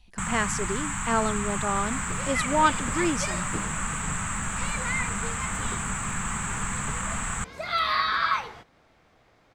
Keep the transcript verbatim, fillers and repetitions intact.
capacity, Alan went on, is want of reason.